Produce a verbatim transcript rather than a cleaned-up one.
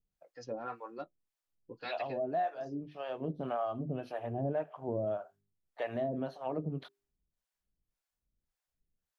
كاس العالم ولا لا؟ وكان لا، انت كده. هو لاعب قديم شويه. بص انا ممكن اسهلها لك. هو كان لاعب مثلا، اقول لك منتخب